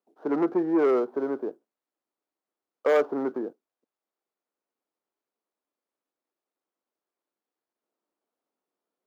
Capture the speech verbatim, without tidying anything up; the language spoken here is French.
C'est le mieux payé, euh, c'est le mieux payé. Ah ouais, c'est le mieux payé.